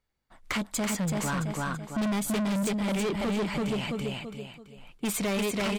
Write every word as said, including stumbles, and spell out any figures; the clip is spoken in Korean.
가짜 선과 미나세 반지파를 포기하되 이스라엘